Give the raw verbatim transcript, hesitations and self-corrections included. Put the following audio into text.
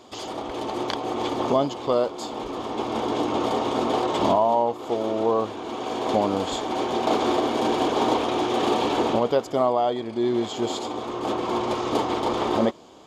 plunge clutch, all four corners. And what that's going to allow you to do is just